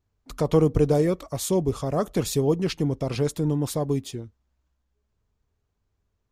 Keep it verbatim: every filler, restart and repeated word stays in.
который придает особый характер сегодняшнему торжественному событию.